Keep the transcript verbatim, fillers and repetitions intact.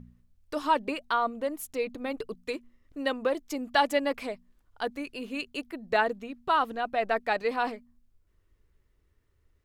ਤੁਹਾਡੇ ਆਮਦਨ ਸਟੇਟਮੈਂਟ ਉੱਤੇ ਨੰਬਰ ਚਿੰਤਾਜਨਕ ਹੈ, ਅਤੇ ਇਹ ਇੱਕ ਡਰ ਦੀ ਭਾਵਨਾ ਪੈਦਾ ਕਰ ਰਿਹਾ ਹੈ।